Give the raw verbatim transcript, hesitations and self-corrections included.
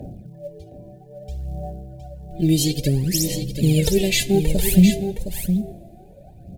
Musique douce et relâchement profond.